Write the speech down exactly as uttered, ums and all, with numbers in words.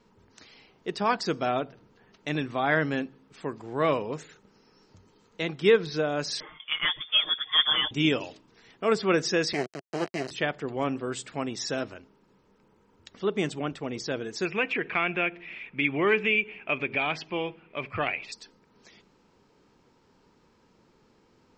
It talks about an environment for growth and gives us a deal. Notice what it says here in Philippians chapter one, verse twenty-seven. Philippians one twenty-seven, it says, "Let your conduct be worthy of the gospel of Christ."